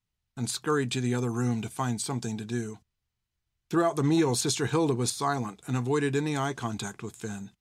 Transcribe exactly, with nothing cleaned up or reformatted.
and scurried to the other room to find something to do. Throughout the meal, Sister Hilda was silent and avoided any eye contact with Finn.